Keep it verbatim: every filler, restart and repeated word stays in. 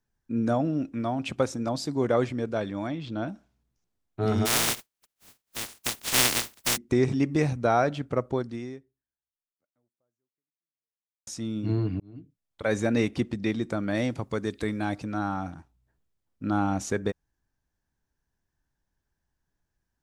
não, não, tipo assim, não segurar os medalhões, né? E Aham. ter liberdade para poder, assim, Uhum. trazendo a equipe dele também, para poder treinar aqui na, na C B F.